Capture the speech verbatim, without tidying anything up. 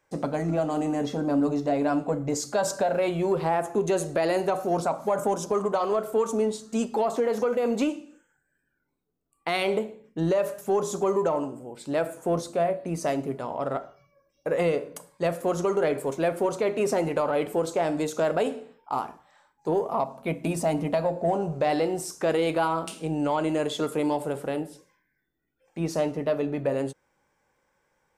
पकड़ लिया non inertial में हम लोग इस डायग्राम को डिस्कस कर रहे हैं। You have to just balance the force, upward force equal to downward force means T cos theta equal to mg and left force equal to downward force. Left force क्या है T sin theta और left force equal to right force. Left force क्या है T sin theta और right force क्या है mv square by r। तो आपके टी sin थीटा को कौन बैलेंस करेगा in non inertial frame of reference? T sin theta will be balance